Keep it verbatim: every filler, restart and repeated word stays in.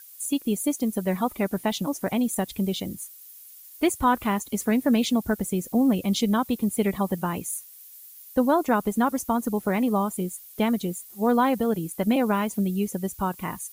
Seek the assistance of their healthcare professionals for any such conditions. This podcast is for informational purposes only and should not be considered health advice. The Well Drop is not responsible for any losses, damages, or liabilities that may arise from the use of this podcast.